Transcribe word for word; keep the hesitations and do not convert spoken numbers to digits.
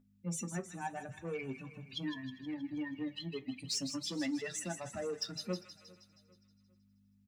Et c'est vrai que ça, à la fois, quand on bien, bien, bien, bien vivre et puis que le cinquantième anniversaire ne va pas être fait